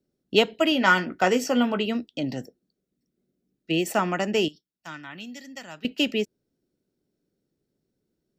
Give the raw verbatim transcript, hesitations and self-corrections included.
எப்படி நான் கதை சொல்ல முடியும் என்றது. பேசா மடந்தை தான் அணிந்திருந்த ரவிக்கை பேச